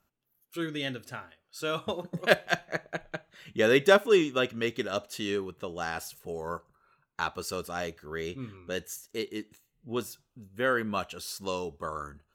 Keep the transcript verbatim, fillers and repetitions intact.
through the end of time. So yeah, they definitely like make it up to you with the last four episodes. I agree, mm-hmm. but it's, it, it was very much a slow burn